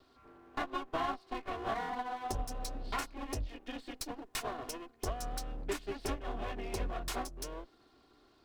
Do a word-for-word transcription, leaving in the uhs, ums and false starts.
I'm about to take a loss. I can introduce you to the club. Bitches ain't no honey in my cup.